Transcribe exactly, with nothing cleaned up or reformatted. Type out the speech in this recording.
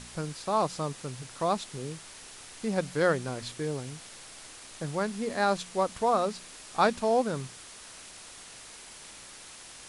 and saw something had crossed me, he had very nice feelings, and when he asked what 'twas, I told him.